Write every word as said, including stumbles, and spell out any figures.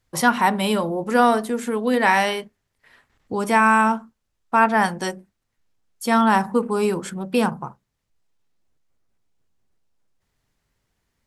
好像还没有，我不知道，就是未来国家发展的将来会不会有什么变化？